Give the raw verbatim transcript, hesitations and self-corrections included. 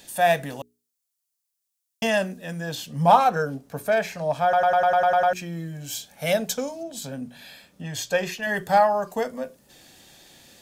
fabulous. And in this modern professional high, use hand tools and use stationary power equipment.